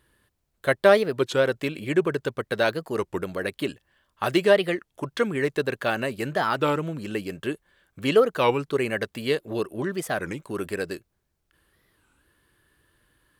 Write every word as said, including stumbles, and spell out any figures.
கட்டாய விபச்சாரத்தில் ஈடுபடுத்தப்பட்டதாக கூறப்படும் வழக்கில் அதிகாரிகள் குற்றம் இழைத்ததற்கான எந்த ஆதாரமும் இல்லை என்று விலோர் காவல்துறை நடத்திய ஓர் உள்விசாரணை கூறுகிறது.